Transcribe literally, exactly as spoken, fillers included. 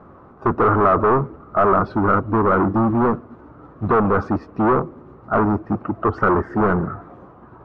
Se trasladó a la ciudad de Valdivia, donde asistió al Instituto Salesiano.